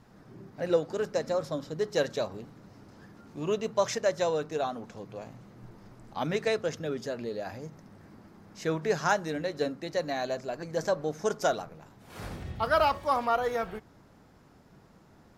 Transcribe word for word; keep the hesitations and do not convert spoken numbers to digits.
आणि लवकरच त्याच्यावर संसदेत चर्चा होईल. विरोधी पक्ष त्याच्यावरती रान उठवतो आहे. आम्ही काही प्रश्न विचारलेले आहेत. शेवटी हा निर्णय जनतेच्या न्यायालयात लागेल, जसा बोफोर्सचा लागला. अगर आपको हमारा यह